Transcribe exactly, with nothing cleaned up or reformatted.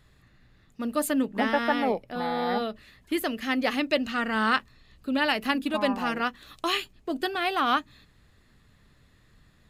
มันก็สนุกได้เออที่สำคัญอย่าให้เป็นภาระคุณแม่หลายท่านคิดว่าเป็นภาระโอ๊ยปลูกต้นไม้เหรอ